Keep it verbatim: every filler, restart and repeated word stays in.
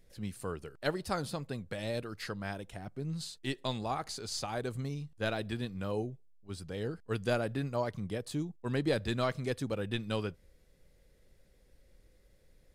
me further. Every time something bad or traumatic happens, it unlocks a side of me that I didn't know was there, or that I didn't know I can get to, or maybe I did know I can get to, but I didn't know that